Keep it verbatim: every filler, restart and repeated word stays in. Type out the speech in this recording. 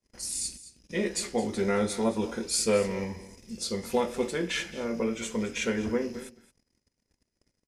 it. What we'll do now is we'll have a look at some, some flight footage, uh, but I just wanted to show you the wing